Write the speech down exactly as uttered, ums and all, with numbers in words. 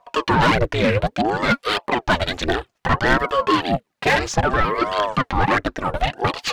ആയിരത്തി തൊള്ളായിരത്തി എഴുപത്തി മൂന്ന് ഏപ്രിൽ പതിനഞ്ചിന് പ്രഭാവതി ദേവി ക്യാൻസർ രോഗികളുടെ പോരാട്ടത്തിനൊടുവിൽ മരിച്ചു.